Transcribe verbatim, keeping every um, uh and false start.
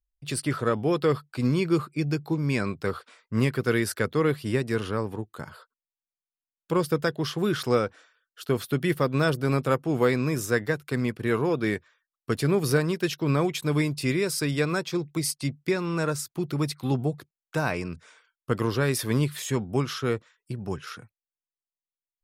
исторических работах, книгах и документах, некоторые из которых я держал в руках. Просто так уж вышло, что, вступив однажды на тропу войны с загадками природы, потянув за ниточку научного интереса, я начал постепенно распутывать клубок тайн, погружаясь в них все больше и больше.